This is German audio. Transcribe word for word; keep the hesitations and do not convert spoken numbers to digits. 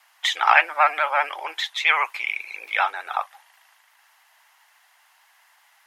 zwischen Einwanderern und Cherokee-Indianern ab.